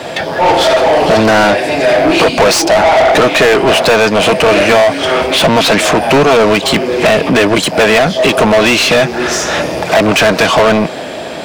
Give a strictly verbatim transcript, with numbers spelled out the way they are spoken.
una propuesta. Creo que ustedes, nosotros, yo, somos el futuro de Wikipedia, de Wikipedia y como dije, hay mucha gente joven